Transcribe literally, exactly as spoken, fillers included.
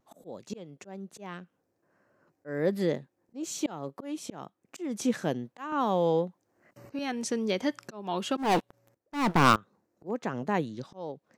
火箭专家。儿子，你小归小，志气很大哦。Thúy Anh xin giải thích câu mẫu số một. 爸爸，我长大以后